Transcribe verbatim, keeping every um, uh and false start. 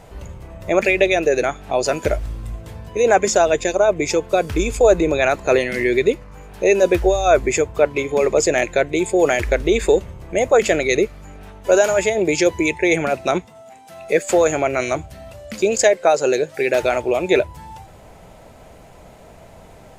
එම ට්‍රේඩ් එක යන දෙදෙනා අවසන් කරා. ඉතින් අපි සාකච්ඡා කරා බිෂොප් කාඩ් ඩී ෆෝර් ඇදීම ගැනත් කලින් වීඩියෝ එකේදී. ඉතින් අපි කිව්වා බිෂොප් කාඩ් ඩී ෆෝර් ඊට පස්සේ night card D for night card D for මේ පොසිෂන් එකේදී ප්‍රධාන වශයෙන් බිෂොප් ඊ ත්‍රී එහෙම නැත්නම් එෆ් ෆෝර් එහෙම නැත්නම් කිං සයිඩ් කාසල් එක ක්‍රීඩා කරන්න පුළුවන් කියලා.